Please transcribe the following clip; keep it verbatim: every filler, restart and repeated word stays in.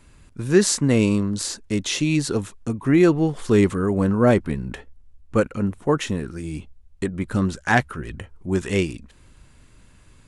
This names a cheese of agreeable flavor when ripened, but unfortunately it becomes acrid with age.